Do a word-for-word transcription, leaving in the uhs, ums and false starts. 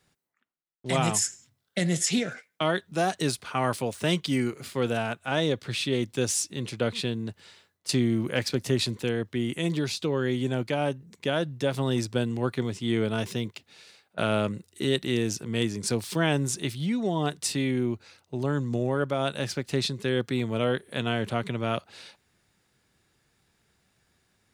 Wow. And it's, and it's here. Art, that is powerful. Thank you for that. I appreciate this introduction to expectation therapy and your story. You know, God, God definitely has been working with you, and I think um, it is amazing. So friends, if you want to learn more about expectation therapy and what Art and I are talking about,